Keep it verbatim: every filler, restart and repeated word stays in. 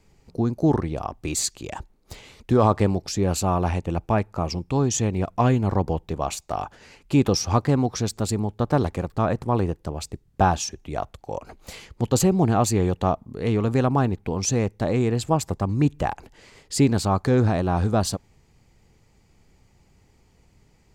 kuin kurjaa piskiä. Työhakemuksia saa lähetellä paikkaa sun toiseen ja aina robotti vastaa. Kiitos hakemuksestasi, mutta tällä kertaa et valitettavasti päässyt jatkoon. Mutta semmoinen asia, jota ei ole vielä mainittu, on se, että ei edes vastata mitään. Siinä saa köyhä elää hyvässä